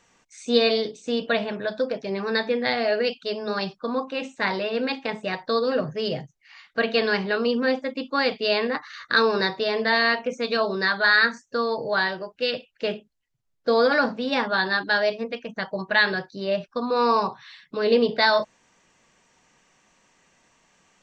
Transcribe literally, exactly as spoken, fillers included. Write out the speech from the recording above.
Si el, si por ejemplo tú que tienes una tienda de bebé que no es como que sale mercancía todos los días, porque no es lo mismo este tipo de tienda a una tienda, qué sé yo, un abasto o algo que, que todos los días van a, va a haber gente que está comprando. Aquí es como muy limitado.